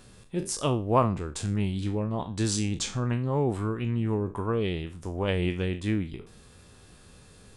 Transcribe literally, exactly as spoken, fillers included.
It's a wonder to me you are not dizzy turning over in your grave the way they do you.